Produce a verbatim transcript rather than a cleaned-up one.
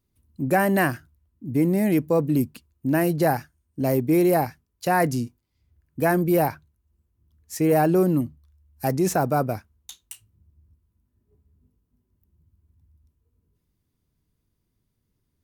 Ghana, Benin Republic, Niger, Liberia, Chad, Gambia, Sierra Leone, Addis Ababa.